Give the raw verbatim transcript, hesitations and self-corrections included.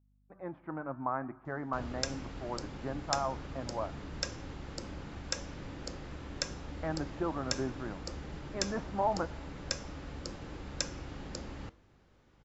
instrument of mine to carry my name before the Gentiles and what? And the children of Israel. In this moment,